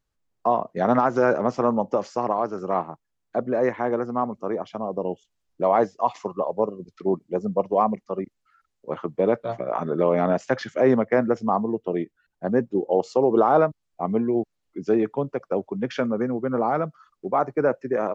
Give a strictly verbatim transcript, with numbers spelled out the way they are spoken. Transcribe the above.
اه يعني انا عايز أ- مثلا منطقه في الصحراء عايز ازرعها، قبل اي حاجه لازم اعمل طريق عشان اقدر اوصل. لو عايز احفر لابار بترول لازم برضو اعمل طريق، واخد بالك؟ صح. فأنا لو يعني استكشف اي مكان لازم اعمل له طريق، امده واوصله بالعالم، اعمل له زي كونتاكت او كونكشن ما بينه وبين العالم، وبعد كده ابتدي